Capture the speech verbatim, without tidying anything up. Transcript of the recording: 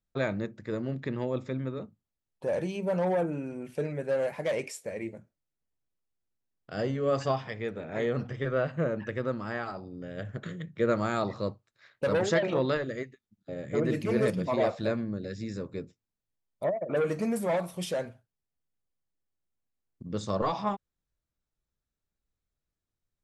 طالع على النت كده، ممكن هو الفيلم ده. تقريبا هو الفيلم ده حاجة اكس تقريبا. ايوه صح كده، ايوه انت ايوه. كده انت كده معايا على ال- كده معايا على الخط. طب طب هو بشكل لو والله العيد لو العيد الاتنين الكبير نزلوا هيبقى مع فيه بعض طب. افلام لذيذة وكده. اه لو الاتنين نزلوا مع بعض تخش انهي؟ بصراحة